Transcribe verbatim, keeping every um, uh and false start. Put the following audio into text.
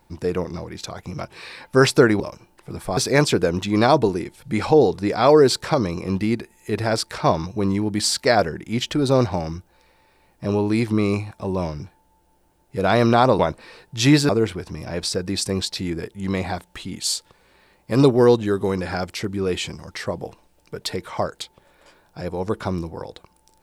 They don't know what he's talking about. Verse thirty-one, for the Father answered them, do you now believe? Behold, the hour is coming, indeed it has come, when you will be scattered, each to his own home, and will leave me alone. Yet I am not alone. Jesus, others with me. I have said these things to you, that you may have peace. In the world you are going to have tribulation or trouble, but take heart. I have overcome the world.